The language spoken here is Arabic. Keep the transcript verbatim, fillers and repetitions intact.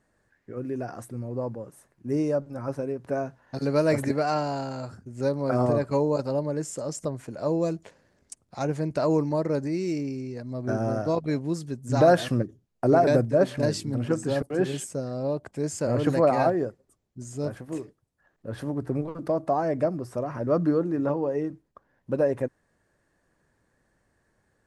يقول لي لا اصل الموضوع باظ. ليه يا ابني؟ حصل ايه بتاع؟ خلي بالك اصل. دي بقى زي ما قلت اه. لك، هو طالما لسه اصلا في الاول، عارف انت اول مرة دي لما بي- الموضوع آه، بيبوظ بتزعل قوي. دشمل. لا ده بجد الدشمل، انت ما بتدشمل شفتش بالظبط، وش. لسه اه كنت لسه انا اقول اشوفه لك يعني. يعيط. بالظبط. اشوفه اشوفه كنت ممكن تقعد تعيط جنبه الصراحه. الواد بيقول لي اللي هو ايه، بدأ